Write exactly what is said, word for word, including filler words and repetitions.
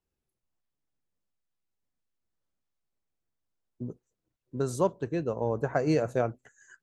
ب- بالظبط كده، اه دي حقيقة فعلا.